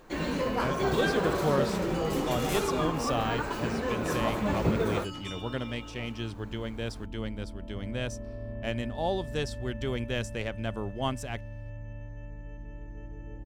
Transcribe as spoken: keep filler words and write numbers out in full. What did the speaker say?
Blizzard, of course, on its own side, has been saying publicly that, you know, we're going to make changes, we're doing this, we're doing this, we're doing this. And in all of this, we're doing this, they have never once act